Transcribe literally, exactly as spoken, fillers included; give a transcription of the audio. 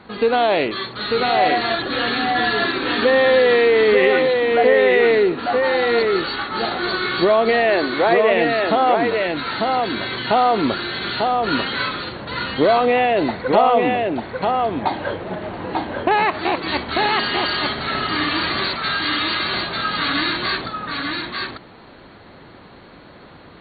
Tonight, tonight. Hey, hey, hey. Wrong end, right Wrong end, end, hum, right end, hum, hum, hum. Wrong end, Wrong hum, end, hum.